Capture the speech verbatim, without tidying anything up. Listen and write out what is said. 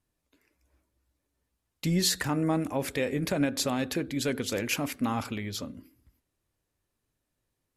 Dies kann man auf der Internetseite dieser Gesellschaft nachlesen.